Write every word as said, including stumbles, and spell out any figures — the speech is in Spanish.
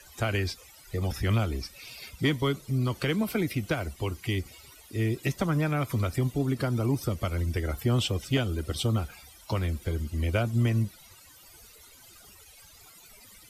malestares emocionales. Bien, pues nos queremos felicitar porque eh, esta mañana la Fundación Pública Andaluza para la Integración Social de Personas con Enfermedad Mental